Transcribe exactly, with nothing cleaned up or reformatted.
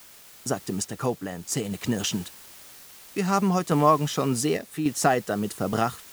sagte Mister Copeland zähneknirschend. »Wir haben heute Morgen schon sehr viel Zeit damit verbracht,